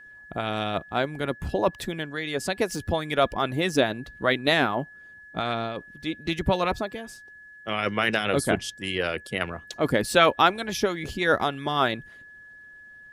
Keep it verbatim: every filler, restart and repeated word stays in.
Uh, I'm going to pull up TuneIn Radio. Suncast is pulling it up on his end right now. Uh, did, did you pull it up, Suncast? Oh, I might not have okay. switched the uh, camera. Okay, so I'm going to show you here on mine.